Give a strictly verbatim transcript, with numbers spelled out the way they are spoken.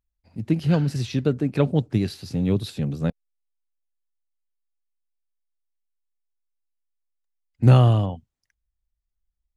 E tem que realmente assistir para criar um contexto, assim, em outros filmes, né? Não.